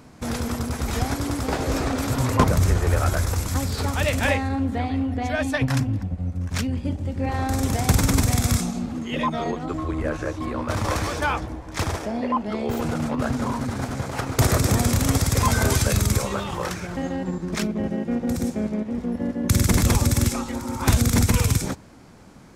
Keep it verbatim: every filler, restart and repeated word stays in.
Accélérateur. Allez, allez. Je suis à sec. Il est mort. Drone de brouillage allié en attente. Drone en attente. Drone allié en approche.